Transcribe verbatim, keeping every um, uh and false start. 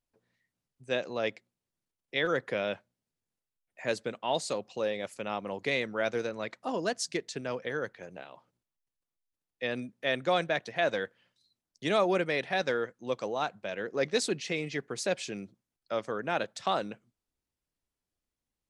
that like Erica has been also playing a phenomenal game rather than like, oh, let's get to know Erica now. And and going back to Heather, you know, it would have made Heather look a lot better. Like this would change your perception of her, not a ton,